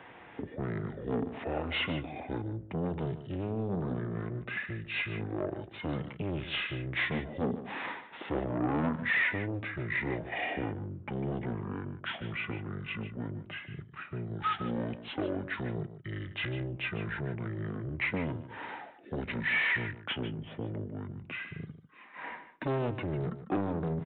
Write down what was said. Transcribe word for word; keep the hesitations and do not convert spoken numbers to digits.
会我发现很多的医务人员提及我在疫情之后，反而身体上很多的人出现了一些问题，譬如说早就已经结束的炎症，或者是中风的问题。到底二零